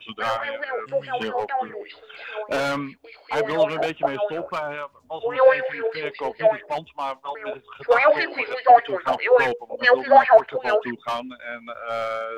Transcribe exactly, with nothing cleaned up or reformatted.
zodra je publiceren op de um, Hij wil er een beetje mee stoppen. Hij was nog steeds in de verkoop, niet het pand, maar wel met het gedachte om het te gaan verkopen. Want hij wil naar Portugal toe gaan en uh,